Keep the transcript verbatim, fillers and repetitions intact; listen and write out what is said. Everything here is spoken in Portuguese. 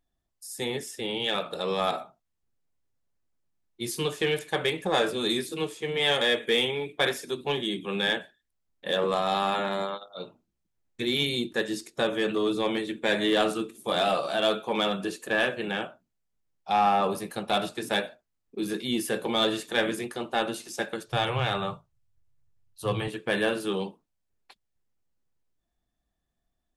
Sim, sim, ela, ela- Isso no filme fica bem claro. Isso no filme é, é bem parecido com o livro, né? Ela grita, diz que tá vendo os homens de pele azul, que foi, era como ela descreve, né? Ah, os encantados que se... os- Isso, é como ela descreve os encantados que sequestraram ela. Os homens de pele azul.